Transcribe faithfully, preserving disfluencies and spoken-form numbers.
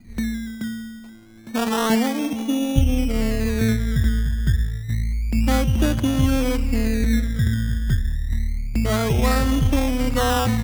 But one thing that